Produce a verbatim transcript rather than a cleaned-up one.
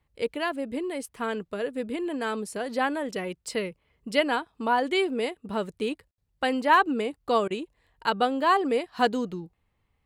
एकरा विभिन्न स्थान पर विभिन्न नामसँ जानल जाइत छै जेना मालदीवमे भवतिक, पंजाबमे कौड़ी आ बंगालमे हदुदू।